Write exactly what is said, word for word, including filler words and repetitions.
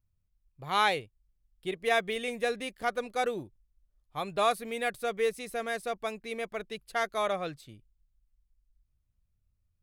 भाय, कृपया बिलिंग जल्दी खत्म करू! हम दस मिनटसँ बेसी समयसँ पंक्तिमे प्रतीक्षा कऽ रहल छी।